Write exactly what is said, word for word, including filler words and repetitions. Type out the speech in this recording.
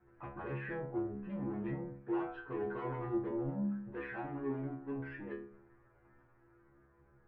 Apareixen contínuament plats que li cauen al damunt deixant-lo inconscient.